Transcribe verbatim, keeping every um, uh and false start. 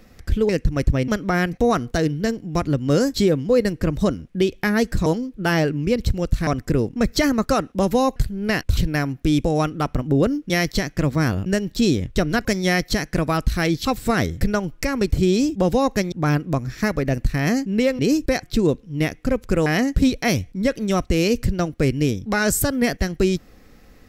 ខ្លួនថ្មីថ្មីมันបានពាន់ទៅនឹងបទល្មើសជាមួយនឹងក្រុមហ៊ុន ดี ไอ ของដែលមានឈ្មោះថាគ្រូម្ចាស់មកកបវរថ្នាក់ឆ្នាំពីរពាន់ដប់ប្រាំបួនញ៉ាចក្រវាលនិងជាចំណាត់កញ្ញាចក្រវាលថៃ Top ហ្វៃ ក្នុងកម្មវិធីបវរកញ្ញាបានបង្ហើបឲ្យដឹងថានាងនេះពាក់ជួបអ្នកគ្រប់គ្រង พี เอส ញឹកញាប់ទេក្នុងពេលនេះបើសិនអ្នកទាំងពីរ